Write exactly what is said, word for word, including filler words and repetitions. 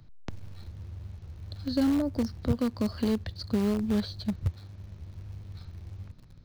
замок в борках липецкой области